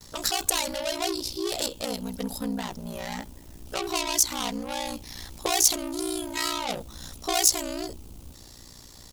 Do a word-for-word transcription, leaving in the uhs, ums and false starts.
ต้องเข้าใจนะเว้ยว่าที่ไอเอกมันเป็นคนแบบเนี้ยก็เพราะว่าฉันเว้ยเพราะว่าฉันงี่เง่าเพราะว่าฉัน